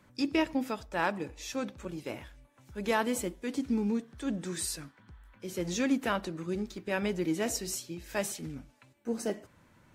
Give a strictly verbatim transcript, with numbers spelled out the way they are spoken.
Hyper confortable, chaude pour l'hiver. Regardez cette petite moumoute toute douce et cette jolie teinte brune qui permet de les associer facilement. Pour cette